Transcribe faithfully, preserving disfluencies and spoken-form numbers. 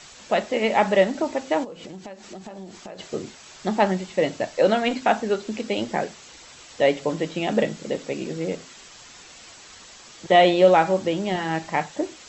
Pode ser a branca ou pode ser a roxa. Não faz, não faz, não faz, tipo, não faz muita diferença. Eu normalmente faço risoto com o que tem em casa. Daí, tipo, ontem eu tinha a branca, daí eu peguei e usei. Daí eu lavo bem a casca